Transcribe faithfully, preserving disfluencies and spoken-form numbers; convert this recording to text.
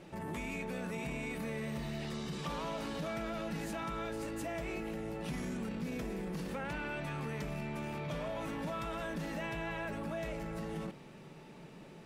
We believe it. All the world is ours to take. You and me will find a way. Oh, the one that